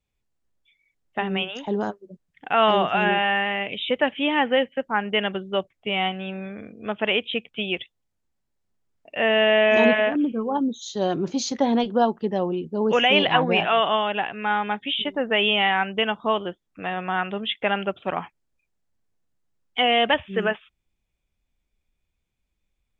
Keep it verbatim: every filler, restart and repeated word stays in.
مم. فاهماني؟ حلوة أوي ده. أيوة اه. فاهمك. آه، الشتاء فيها زي الصيف عندنا بالظبط يعني، ما فرقتش كتير. يعني آه، كمان جواها مش مفيش شتاء هناك بقى وكده، والجو قليل الساقع قوي. بقى. اه اه، لا، ما ما فيش شتاء زي عندنا خالص، ما, ما عندهمش الكلام ده بصراحة. آه، بس مم. بس